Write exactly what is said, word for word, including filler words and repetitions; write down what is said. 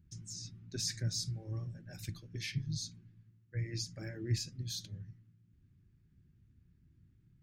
Discuss moral and ethical issues raised by a recent news story.